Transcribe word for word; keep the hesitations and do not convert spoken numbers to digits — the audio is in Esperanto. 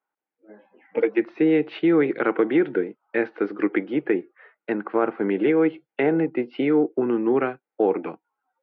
Tradicie ĉiuj rabobirdoj estas grupigitaj en kvar familioj ene de tiu ununura ordo.